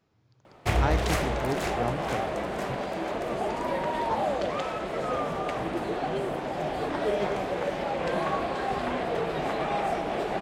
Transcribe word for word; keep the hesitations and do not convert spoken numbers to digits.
I took a book from